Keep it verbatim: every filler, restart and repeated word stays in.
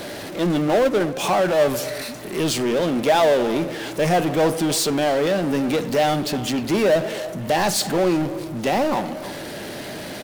In the northern part of Israel, in Galilee, they had to go through Samaria and then get down to Judea. That's going down.